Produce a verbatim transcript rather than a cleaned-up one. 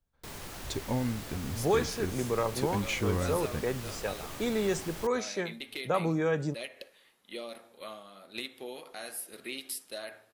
больше либо равно ноль целых пять десятых. Или, если проще, дабл ю один.